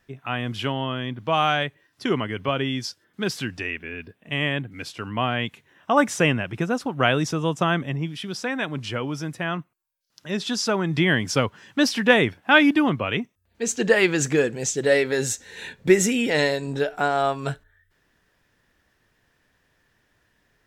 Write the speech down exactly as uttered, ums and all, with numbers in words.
I am joined by two of my good buddies, Mister David and Mister Mike. I like saying that because that's what Riley says all the time, and he she was saying that when Joe was in town. It's just so endearing. So, Mister Dave, how are you doing, buddy? Mister Dave is good. Mister Dave is busy and um